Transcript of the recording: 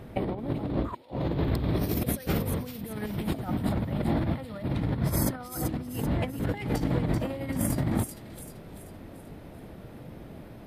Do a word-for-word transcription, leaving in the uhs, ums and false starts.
And only it's like this when you go to GameStop or something. Anyway, so the input is